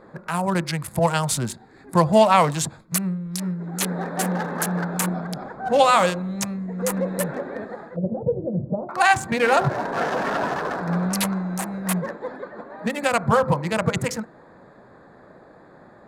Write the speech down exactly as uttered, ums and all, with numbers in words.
An hour to drink four ounces. For a whole hour, just... whole hour. I'm like, can I put this in a shot glass? Speed it up. Then you gotta burp them. You gotta. It takes an